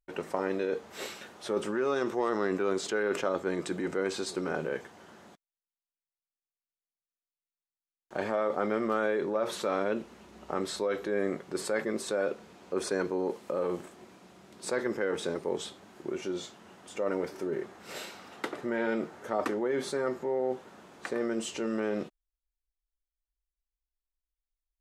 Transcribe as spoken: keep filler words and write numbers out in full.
to find it. So it's really important when you're doing stereo chopping to be very systematic. I have, I'm in my left side, I'm selecting the second set of sample of second pair of samples, which is starting with three. Command copy wave sample, same instrument,